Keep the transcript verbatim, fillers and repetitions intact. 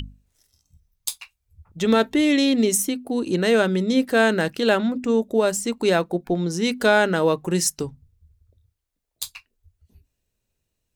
Jumapili ni siku inayoaminika na kila mtu kuwa siku ya kupumzika na Wakristo.